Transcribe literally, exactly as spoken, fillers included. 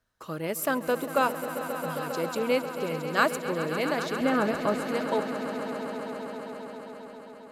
खरेंच सांगतां तुका, म्हाजे जिणेंत केन्नाच पळयलें नाशिल्लें हावें असलें अप